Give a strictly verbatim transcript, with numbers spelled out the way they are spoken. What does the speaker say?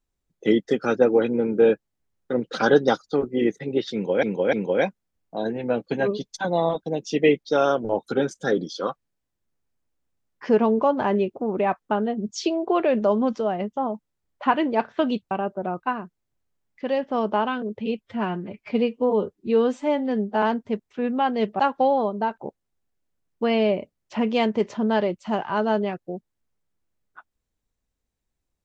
데이트 가자고 했는데 그럼 다른 약속이 생기신 거야? 인 거야? 인 거야? 아니면 그냥 음, 귀찮아, 그냥 집에 있자, 뭐 그런 스타일이셔? 그런 건 아니고 우리 아빠는 친구를 너무 좋아해서 다른 약속이 있다라 들어가. 그래서 나랑 데이트 안 해. 그리고 요새는 나한테 불만을 많다고 나고 왜 자기한테 전화를 잘 안 하냐고.